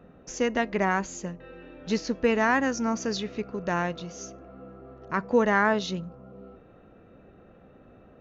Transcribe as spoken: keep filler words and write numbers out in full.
conceda graça de superar as nossas dificuldades, a coragem